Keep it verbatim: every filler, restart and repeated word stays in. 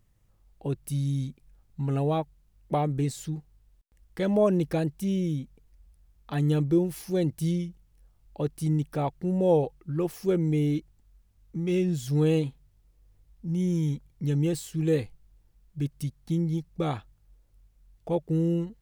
oti mlawak kpam besu kemon nikanti anyambem fuenti oti nikakumo lofueme menzuen ni nyamie sule beti kingi kpa kokun